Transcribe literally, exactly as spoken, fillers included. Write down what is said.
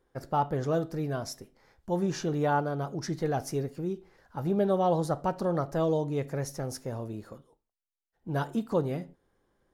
Pápež Leo trinásty povýšil Jána na učiteľa cirkvi a vymenoval ho za patrona teológie kresťanského východu. Na ikone